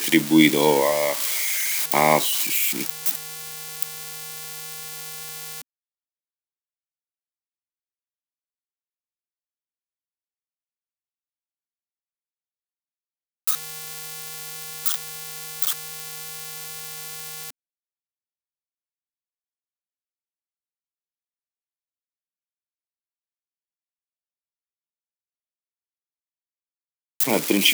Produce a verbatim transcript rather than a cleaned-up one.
distribuito a, a al principio